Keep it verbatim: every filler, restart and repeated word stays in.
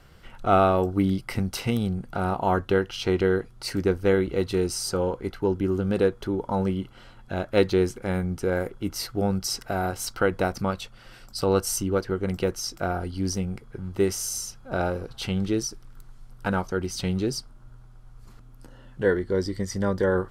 uh, we contain uh, our dirt shader to the very edges, so it will be limited to only uh, edges, and uh, it won't uh, spread that much. So let's see what we're going to get uh, using this uh, changes, and after these changes, there we go. As you can see now, there are